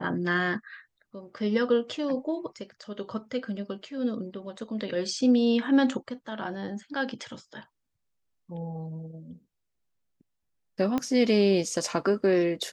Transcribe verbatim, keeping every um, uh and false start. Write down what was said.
맞나. 근력을 키우고 이제 저도 겉에 근육을 키우는 운동을 조금 더 열심히 하면 좋겠다라는 생각이 들었어요. 어, 확실히 진짜 자극을